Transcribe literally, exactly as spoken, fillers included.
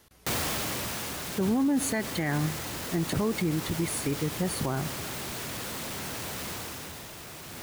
The woman sat down and told him to be seated as well.